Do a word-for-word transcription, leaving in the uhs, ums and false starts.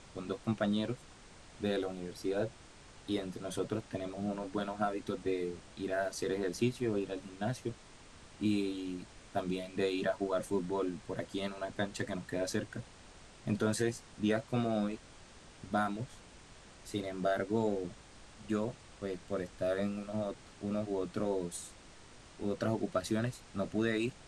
con dos compañeros de la universidad y entre nosotros tenemos unos buenos hábitos de ir a hacer ejercicio, ir al gimnasio y también de ir a jugar fútbol por aquí en una cancha que nos queda cerca. Entonces, días como hoy vamos, sin embargo, yo, pues por estar en unos, unos u otros u otras ocupaciones, no pude ir